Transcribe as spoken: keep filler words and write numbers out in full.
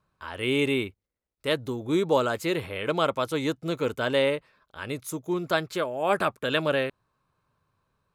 आरेरे! ते दोगूय बॉलाचेर हेड मारपाचो यत्न करताले आनी चुकून तांचें ओंठ आपटलें मरे.